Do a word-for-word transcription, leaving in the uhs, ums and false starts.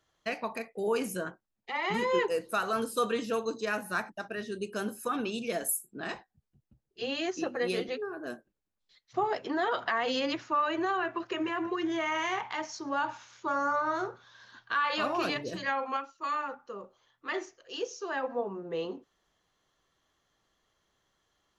É qualquer coisa de- É, eh, falando sobre jogo de azar que está prejudicando famílias, né? isso, E, e ele prejudica. nada. Foi, não, aí ele foi, não, é porque minha mulher é sua fã, aí eu queria Olha, tirar uma foto. Mas isso é o momento